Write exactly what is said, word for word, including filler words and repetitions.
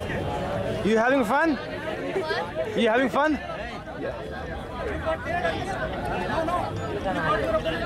You having fun? What? You having fun? Yeah.